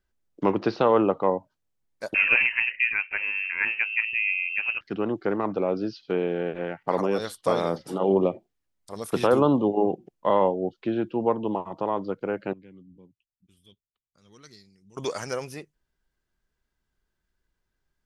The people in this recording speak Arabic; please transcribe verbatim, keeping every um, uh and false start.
ما كنت لسه هقول لك اه. كدواني وكريم عبد العزيز في حرامية حرامية في في تايلاند. سنة أولى. حرامية في في كي جي اتنين. تايلاند و... اه وفي كي جي اتنين برضه مع طلعت زكريا كان جامد برضه. بالظبط. انا بقول لك يعني برضه هاني رمزي